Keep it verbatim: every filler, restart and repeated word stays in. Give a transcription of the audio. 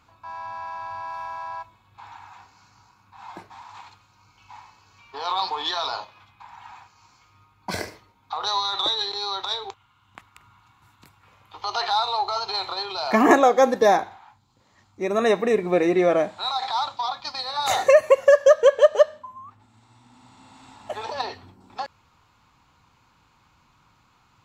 ஏறான் பொய்யால அப்படியே drive drive இப்பதான் கார்ல உட்கார்ந்துட்டேன் டிரைவ்ல கார்ல உட்கார்ந்துட்டேன் இருந்தாலும் எப்படி இருக்கு பாரு ஏறி வர என்னடா கார் பறக்குது